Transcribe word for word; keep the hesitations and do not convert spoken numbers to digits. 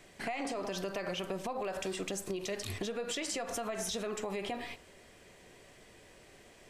chęcią też do tego, żeby w ogóle w czymś uczestniczyć, żeby przyjść i obcować z żywym człowiekiem.